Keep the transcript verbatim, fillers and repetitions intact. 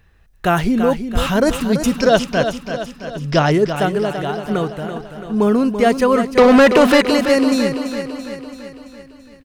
काही लोक फारच विचित्र असतात. गायक चांगला गात नव्हता म्हणून त्याच्यावर टोमॅटो फेकले त्यांनी.